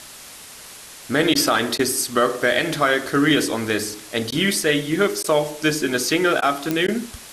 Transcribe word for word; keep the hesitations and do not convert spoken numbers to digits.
Many scientists work their entire careers on this, and you say you have solved this in a single afternoon?